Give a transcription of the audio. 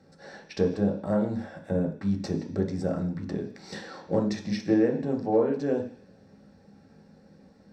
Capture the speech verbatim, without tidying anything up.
Stätte anbietet, über diese anbietet. Und die Studentin wollte